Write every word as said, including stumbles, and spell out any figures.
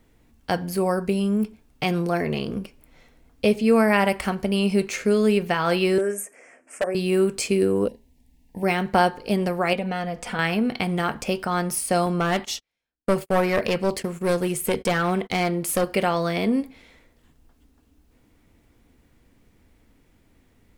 absorbing, and learning. If you are at a company who truly values for you to ramp up in the right amount of time and not take on so much before you're able to really sit down and soak it all in,